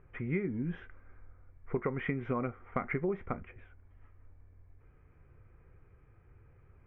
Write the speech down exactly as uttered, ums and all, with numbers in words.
to use for Drum Machine Designer factory voice patches.